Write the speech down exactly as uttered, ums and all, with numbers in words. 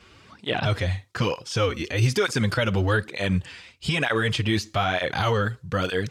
Yeah. Okay, cool. So he's doing some incredible work. And he and I were introduced by our brother